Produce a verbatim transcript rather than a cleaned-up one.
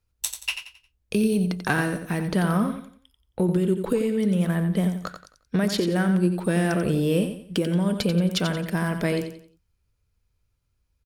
Eid al-Adha obedo kwe me nino adek ma cilam gikwero iye gin ma otime coni kare pa